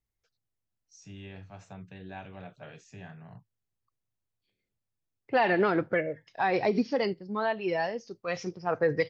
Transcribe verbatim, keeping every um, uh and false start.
Sí, es bastante largo la travesía, ¿no? Claro, no, no, pero hay, hay diferentes modalidades. Tú puedes empezar desde